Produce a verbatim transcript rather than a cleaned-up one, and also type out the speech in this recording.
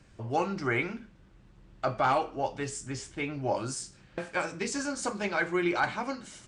wondering about what this this thing was. Uh, this isn't something I've really, I haven't